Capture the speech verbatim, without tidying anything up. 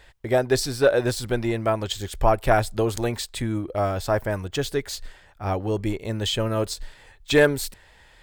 Again, this is uh, this has been the Inbound Logistics Podcast. Those links to uh, Saifan Logistics uh, will be in the show notes. Jim,